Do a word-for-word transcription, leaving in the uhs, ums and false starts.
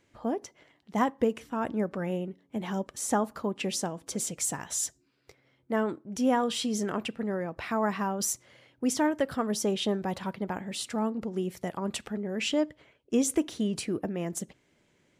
put that big thought in your brain and help self-coach yourself to success. Now, D L, she's an entrepreneurial powerhouse. We started the conversation by talking about her strong belief that entrepreneurship is the key to emancipation.